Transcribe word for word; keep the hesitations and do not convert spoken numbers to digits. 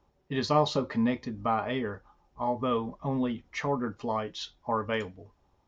It is also connected by air, although only chartered flights are available.